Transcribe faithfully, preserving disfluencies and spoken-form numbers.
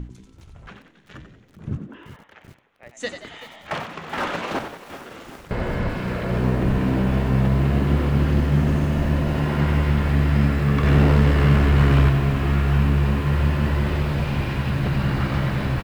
Sit.